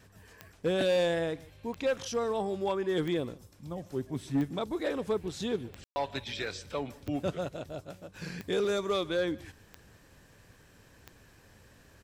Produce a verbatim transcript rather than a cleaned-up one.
É, por que, que o senhor não arrumou a Minervina? Não foi possível. Mas por que não foi possível? Falta de gestão pública. Ele lembrou bem.